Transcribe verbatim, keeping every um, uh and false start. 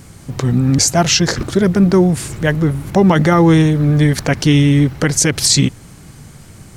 starszych, które będą jakby pomagały w takiej percepcji.